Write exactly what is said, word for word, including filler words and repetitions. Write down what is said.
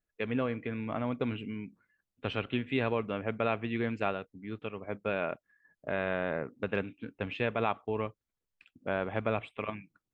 جميله، ويمكن انا وانت مش م- متشاركين فيها برضه. انا بحب العب فيديو جيمز على الكمبيوتر، وبحب آه، بدل التمشيه بلعب كوره. آه، بحب العب شطرنج.